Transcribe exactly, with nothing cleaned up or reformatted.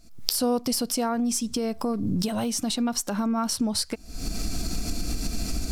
co ty sociální sítě jako dělají s našima vztahama s mozkem.